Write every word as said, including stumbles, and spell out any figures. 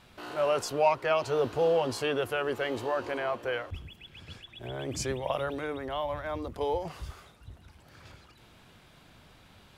Now let's walk out to the pool and see if everything's working out there. And you can see water moving all around the pool.